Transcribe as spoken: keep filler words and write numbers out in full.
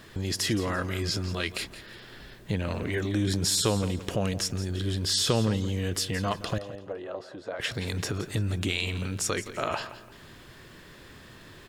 these two armies, and like, you know, you're losing so many points and you're losing so many units, and you're not playing anybody else who's actually into the in the game, and it's like, uh